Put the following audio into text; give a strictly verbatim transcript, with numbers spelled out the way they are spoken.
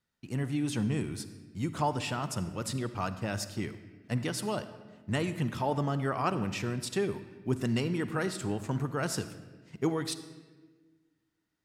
Interviews or news, you call the shots on what's in your podcast queue. And guess what? Now you can call them on your auto insurance too with the Name Your Price tool from Progressive. It works.